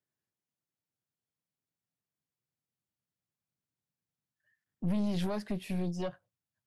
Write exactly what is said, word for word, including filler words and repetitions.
Oui, je vois ce que tu veux dire.